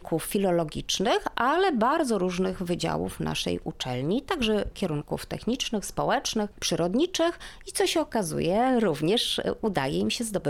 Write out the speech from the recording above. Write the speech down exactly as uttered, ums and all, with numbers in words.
filologicznych, ale bardzo różnych wydziałów naszej uczelni, także kierunków technicznych, społecznych, przyrodniczych i co się okazuje, również udaje im się zdobywać